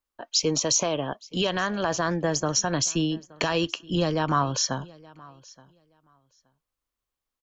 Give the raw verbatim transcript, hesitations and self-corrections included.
sense cera, i anant les andes del Senecí caic i allà m'alce.